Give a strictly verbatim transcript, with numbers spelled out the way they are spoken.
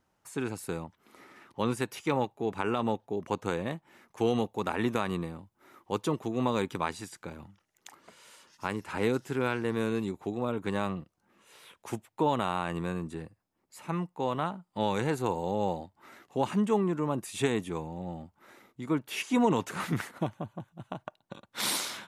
박스를 샀어요. 어느새 튀겨 먹고 발라 먹고 버터에 구워 먹고 난리도 아니네요. 어쩜 고구마가 이렇게 맛있을까요? 아니 다이어트를 하려면은 이 고구마를 그냥 굽거나 아니면 이제 삶거나 어 해서 그거 한 종류로만 드셔야죠. 이걸 튀기면 어떡합니까?